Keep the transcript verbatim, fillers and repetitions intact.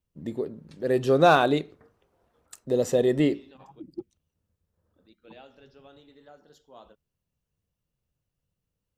di regionali della Serie D. Sì, no, dico le altre giovanili delle altre squadre.